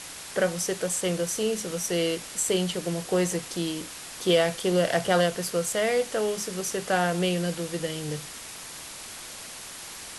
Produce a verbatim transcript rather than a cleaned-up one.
pra você tá sendo assim, se você sente alguma coisa que, que é aquilo, aquela é a pessoa certa, ou se você tá meio na dúvida ainda.